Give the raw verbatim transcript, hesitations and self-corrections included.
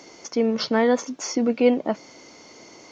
Dem Schneidersitz zu Beginn